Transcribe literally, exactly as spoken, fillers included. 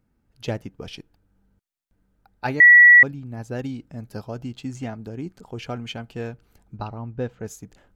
جدید باشید. اگر حالی نظری، انتقادی، چیزی هم دارید خوشحال میشم که برام بفرستید.